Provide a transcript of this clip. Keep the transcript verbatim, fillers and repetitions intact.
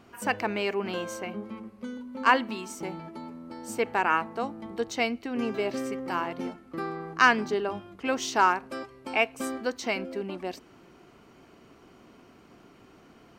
ragazza camerunese. Alvise, separato, docente universitario. Angelo, clochard, ex docente universitario.